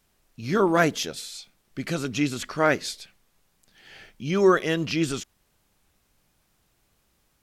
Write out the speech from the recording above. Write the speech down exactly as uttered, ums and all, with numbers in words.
You're righteous because of Jesus Christ. You are in Jesus